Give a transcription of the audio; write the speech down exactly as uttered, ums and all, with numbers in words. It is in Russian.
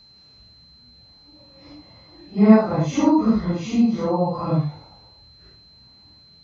я хочу подключить окко